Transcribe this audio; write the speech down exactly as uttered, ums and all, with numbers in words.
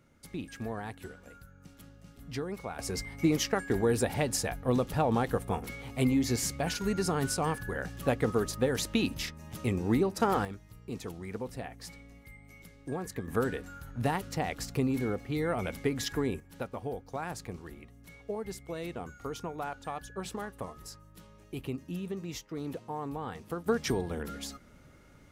speech more accurately. During classes, the instructor wears a headset or lapel microphone and uses specially designed software that converts their speech in real time into readable text. Once converted, that text can either appear on a big screen that the whole class can read, or displayed on personal laptops or smartphones. It can even be streamed online for virtual learners.